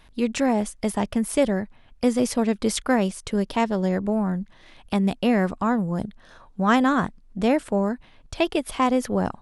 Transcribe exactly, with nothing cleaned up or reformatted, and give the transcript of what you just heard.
Your dress, as I consider, is a sort of disgrace to a cavalier born, and the heir of Arnwood. Why not, therefore, take its hat as well?